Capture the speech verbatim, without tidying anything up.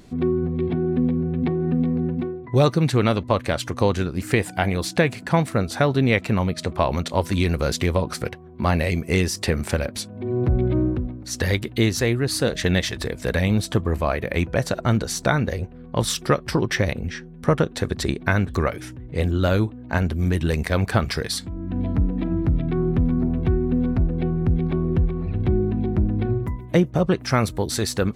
Welcome to another podcast recorded at the fifth Annual Steg Conference held in the Economics Department of the University of Oxford. My name is Tim Phillips. Steg is a research initiative that aims to provide a better understanding of structural change, productivity and growth in low and middle-income countries. A public transport system